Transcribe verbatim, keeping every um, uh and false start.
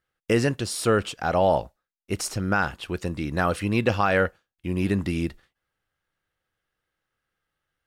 isn't to search at all. It's to match with Indeed. Now, if you need to hire, you need Indeed.